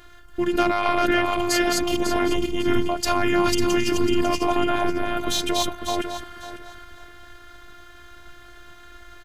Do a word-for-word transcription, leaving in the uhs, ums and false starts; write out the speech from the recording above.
우리나라를 박살시키고 이른바 자유민주주의라고 하는 것이죠.